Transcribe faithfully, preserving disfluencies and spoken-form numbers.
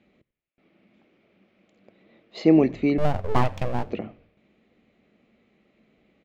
все мультфильмы по кино